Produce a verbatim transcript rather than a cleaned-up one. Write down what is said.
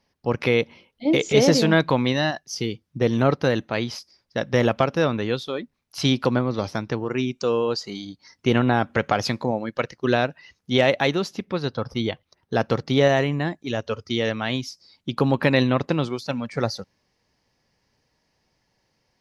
porque ¿En eh, esa es serio? una comida, sí, del norte del país, o sea, de la parte de donde yo soy, sí comemos bastante burritos y tiene una preparación como muy particular. Y hay, hay dos tipos de tortilla, la tortilla de harina y la tortilla de maíz. Y como que en el norte nos gustan mucho las